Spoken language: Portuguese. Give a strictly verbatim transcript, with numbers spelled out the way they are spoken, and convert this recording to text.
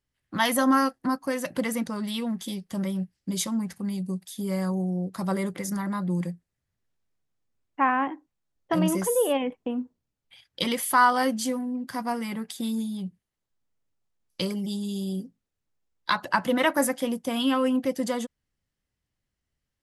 Mas é uma, uma coisa. Por exemplo, eu li um que também mexeu muito comigo, que é o Cavaleiro Preso na Armadura. Tá. Eu não Também sei nunca li se... esse. Ele fala de um cavaleiro que ele. A, a primeira coisa que ele tem é o ímpeto de ajudar.